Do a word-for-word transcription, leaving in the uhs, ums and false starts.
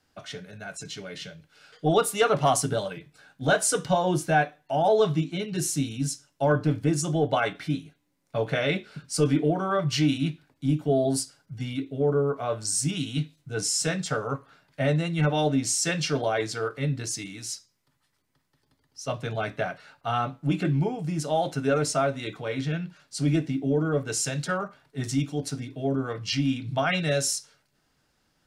in that situation. Well, what's the other possibility? Let's suppose that all of the indices are divisible by P, okay? So the order of G equals the order of Z, the center, and then you have all these centralizer indices, something like that. Um, we can move these all to the other side of the equation, so we get the order of the center is equal to the order of G minus